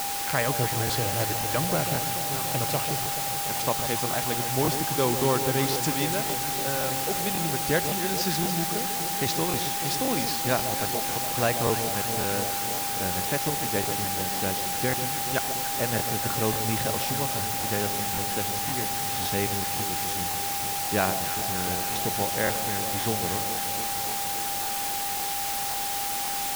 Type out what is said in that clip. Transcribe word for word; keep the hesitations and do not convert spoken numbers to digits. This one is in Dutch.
ga je ook heel veel mensen hebben die dankbaar zijn. En dat zag je. En Verstappen geeft dan eigenlijk het mooiste cadeau door de race te winnen. Uh, ook winnen nummer dertien in het seizoenboeken. Historisch. Historisch. Ja, want hij komt op gelijk hoogte met, uh, uh, met Vettel. Die deed dat in uh, twintig dertien. Ja. En met uh, de grote Michael Schumacher. Die deed dat in tweeduizend vier. Zijn zevende titelseizoen. Ja, het uh, is toch wel erg uh, bijzonder hoor.